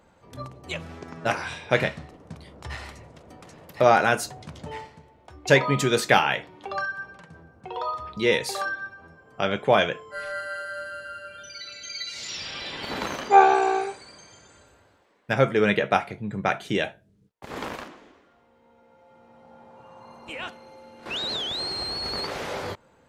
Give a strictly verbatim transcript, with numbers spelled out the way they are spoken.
Yep. Ah, okay. Alright, lads. Take me to the sky. Yes. I've acquired it. Now hopefully when I get back I can come back here.